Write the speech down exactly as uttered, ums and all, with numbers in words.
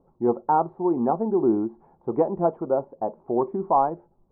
You have absolutely nothing to lose, so get in touch with us at four two five,